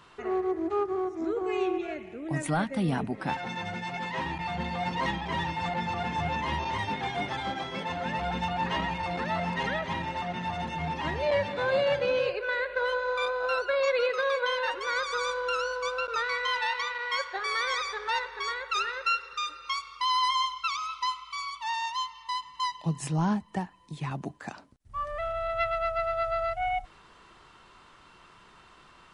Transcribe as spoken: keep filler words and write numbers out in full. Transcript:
Od zlata jabuka. Od zlata jabuka.